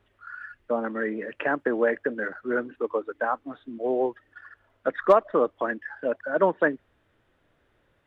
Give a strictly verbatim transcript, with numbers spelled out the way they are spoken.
Donnermaree. It can't be waked in their rooms because of dampness and mould. It's got to a point that I don't think